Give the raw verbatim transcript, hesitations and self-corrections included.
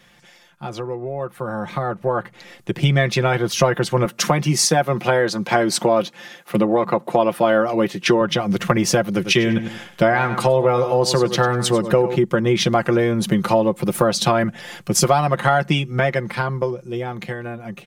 As a reward for her hard work, the Peamount United striker is one of twenty-seven players in Pow's squad for the World Cup qualifier away to Georgia on the twenty-seventh of June. Diane Caldwell also returns, while goalkeeper Nisha McAloon's been called up for the first time. But Savannah McCarthy, Megan Campbell, Leanne Kiernan and